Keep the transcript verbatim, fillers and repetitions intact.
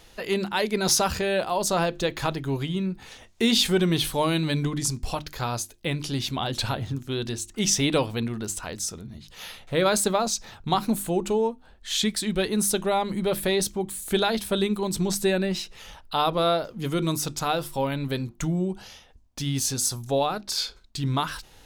In eigener Sache, außerhalb der Kategorien. Ich würde mich freuen, wenn du diesen Podcast endlich mal teilen würdest. Ich sehe doch, wenn du das teilst oder nicht. Hey, weißt du was? Mach ein Foto, schick's über Instagram, über Facebook. Vielleicht verlinke uns, musst du ja nicht. Aber wir würden uns total freuen, wenn du dieses Wort, die Macht